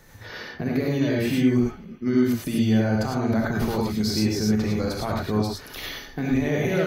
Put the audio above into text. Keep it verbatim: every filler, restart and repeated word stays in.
And again, you know, if you move the uh, timeline back and forth, you can see it's emitting those particles. And here, here